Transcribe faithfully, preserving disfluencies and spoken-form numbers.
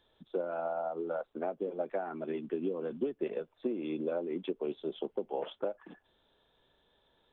al Senato e alla Camera inferiore a due terzi, la legge può essere sottoposta